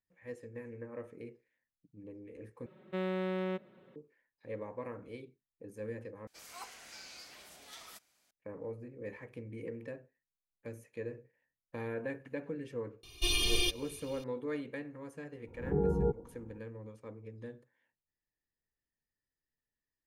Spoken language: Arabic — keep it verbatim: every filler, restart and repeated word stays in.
بحيث إن إحنا نعرف إيه إن الكون هيبقى عبارة عن إيه، الزاوية هتبقى عاملة. فاهم قصدي؟ ويتحكم بيه إمتى، بس كده. فده ده كل شغل. بص، هو الموضوع يبان إن هو سهل في الكلام، بس أقسم بالله الموضوع صعب جدا.